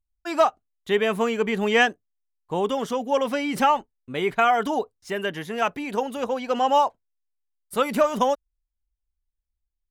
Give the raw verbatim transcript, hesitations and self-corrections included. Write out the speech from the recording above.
一个这边封一个 B 筒烟，狗洞收过路费一枪，梅开二度，现在只剩下 B 筒最后一个猫猫，所以跳油桶。